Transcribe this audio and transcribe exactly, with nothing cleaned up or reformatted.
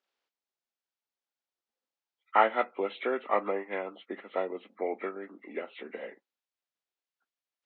I have blisters on my hands because I was bouldering yesterday.